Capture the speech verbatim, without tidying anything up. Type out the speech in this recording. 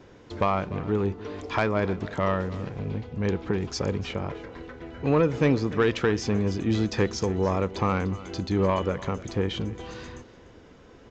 spot, and it really highlighted the car and made a pretty exciting shot. One of the things with ray tracing is it usually takes a lot of time to do all that computation.